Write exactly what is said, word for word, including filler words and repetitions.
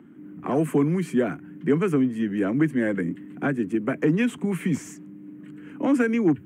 Our phone musia, the emphasis on G B, I'm with me. I didn't. I just, but any school fees. On any will